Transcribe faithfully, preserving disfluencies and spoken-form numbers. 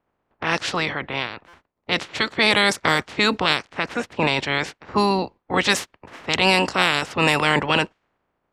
actually her dance. Its true creators are two black Texas teenagers who were just sitting in class when they learned one of